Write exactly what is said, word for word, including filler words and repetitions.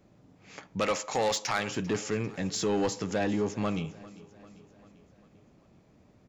But of course times were different and so was the value of money.